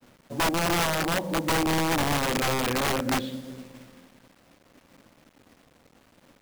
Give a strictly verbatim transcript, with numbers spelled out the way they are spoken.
ولا رطب ولا يابس